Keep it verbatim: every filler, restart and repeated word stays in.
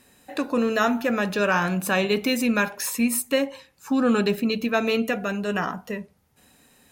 Eletto con un'ampia maggioranza e le tesi marxiste furono definitivamente abbandonate.